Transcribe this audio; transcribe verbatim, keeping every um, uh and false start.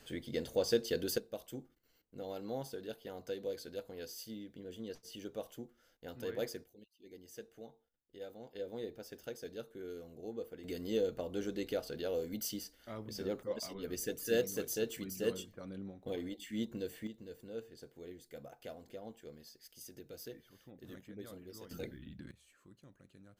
Celui qui gagne trois sets, il y a deux sets partout. Normalement, ça veut dire qu'il y a un tie-break. C'est-à-dire quand il y a six, imagine, il y a six jeux partout, il y a un Oui. tie-break, c'est le premier qui va gagner sept points. Et avant, et avant, il n'y avait pas cette règle, ça veut dire que en gros, bah, fallait gagner euh, par deux jeux d'écart, c'est-à-dire euh, huit six. Ah Et oui, c'est-à-dire le d'accord. premier, c'est- Ah il y ouais, avait donc sept sept, sinon, ouais, sept ça sept, huit pouvait durer sept, éternellement, ouais, quoi. huit huit, neuf huit, neuf neuf, et ça pouvait aller jusqu'à bah, quarante quarante, tu vois, mais c'est ce qui s'était passé. Et surtout, en Et plein depuis, bah, ils ont cagnard, les levé joueurs, cette ils règle. devaient, ils devaient suffoquer en plein cagnard.